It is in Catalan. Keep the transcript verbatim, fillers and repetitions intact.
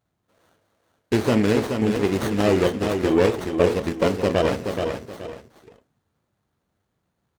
És a més un tradicional lloc d'estiueig pels habitants de València.